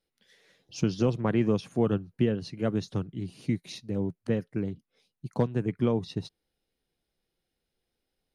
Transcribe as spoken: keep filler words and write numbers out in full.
Sus dos maridos fueron Piers Gaveston y Hugh de Audley y conde de Gloucester.